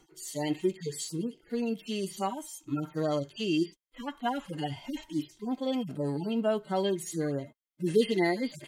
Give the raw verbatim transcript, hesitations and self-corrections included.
Sandwich with sweet cream cheese sauce, mozzarella cheese, topped off with a hefty sprinkling of a rainbow-colored syrup. The visionaries of